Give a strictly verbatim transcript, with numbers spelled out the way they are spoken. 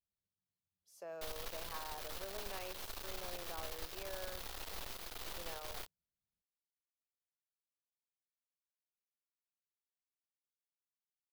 So they had a really nice three million dollars a year, you know,